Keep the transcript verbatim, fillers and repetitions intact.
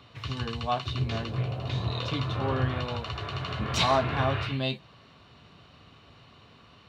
we're watching a tutorial on how to make